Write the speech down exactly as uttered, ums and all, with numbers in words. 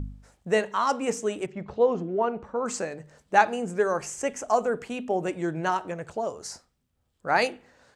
then obviously if you close one person, that means there are six other people that you're not going to close, right?